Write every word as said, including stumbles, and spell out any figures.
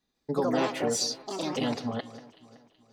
single mattress and my